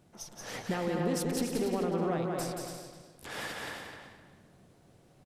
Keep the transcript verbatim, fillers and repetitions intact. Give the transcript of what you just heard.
Now in this particular one on the right,